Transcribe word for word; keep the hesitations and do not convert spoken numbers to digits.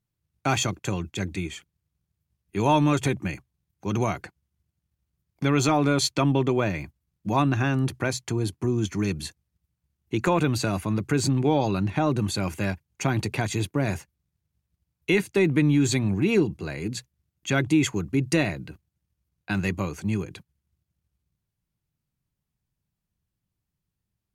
Ashok told Jagdish. You almost hit me. Good work. The Rosalda stumbled away, one hand pressed to his bruised ribs. He caught himself on the prison wall and held himself there, trying to catch his breath. If they'd been using real blades, Jagdish would be dead, and they both knew it.